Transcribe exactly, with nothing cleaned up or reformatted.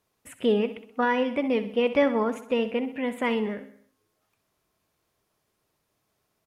escaped while the navigator was taken prisoner.